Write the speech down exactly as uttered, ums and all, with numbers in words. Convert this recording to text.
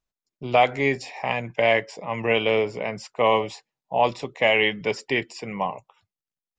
Luggage, handbags, umbrellas and scarves also carried the Stetson mark.